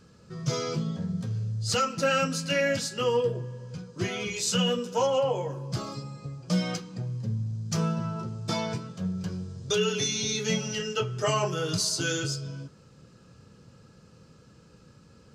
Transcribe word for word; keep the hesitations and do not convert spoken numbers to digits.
Sometimes there's no reason for believing in the promises